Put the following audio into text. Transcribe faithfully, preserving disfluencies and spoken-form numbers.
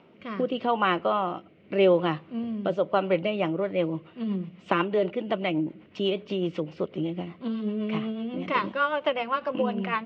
ผู้ที่เข้ามาก็เร็วค่ะประสบความสำเร็จได้อย่างรวดเร็วสามเดือนขึ้นตำแหน่ง จี เอส จี สูงสุดอย่างเงี้ยค่ะค่ะก็แสดงว่ากระบวนการ